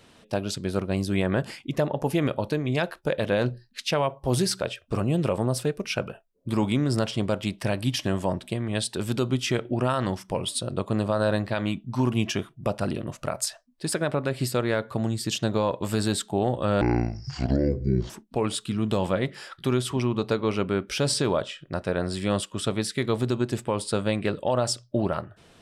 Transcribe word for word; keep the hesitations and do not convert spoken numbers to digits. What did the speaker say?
także sobie zorganizujemy i tam opowiemy o tym, jak P R L chciała pozyskać broń jądrową na swoje potrzeby. Drugim, znacznie bardziej tragicznym wątkiem jest wydobycie uranu w Polsce, dokonywane rękami górniczych batalionów pracy. To jest tak naprawdę historia komunistycznego wyzysku e, wrogów Polski Ludowej, który służył do tego, żeby przesyłać na teren Związku Sowieckiego wydobyty w Polsce węgiel oraz uran.